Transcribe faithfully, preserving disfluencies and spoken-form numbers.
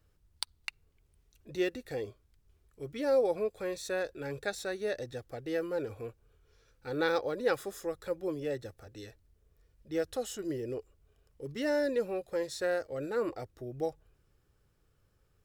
Deɛ di kan, obiara wɔ ho kwan sɛ nankasa yɛ agyapadeɛ ma ne ho, anaa ɔne afoforɔ ka bom yɛ agyapadeɛ. Deɛ ɛtɔ so mmienu, obiara ne ho kwan sɛ ɔnam apoobɔ